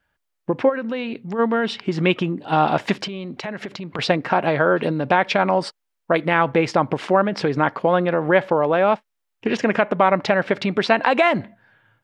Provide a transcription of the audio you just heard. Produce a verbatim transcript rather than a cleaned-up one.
Reportedly, rumors, he's making uh, a fifteen, ten or fifteen percent cut, I heard, in the back channels right now based on performance, so he's not calling it a riff or a layoff. They're just going to cut the bottom ten or fifteen percent again.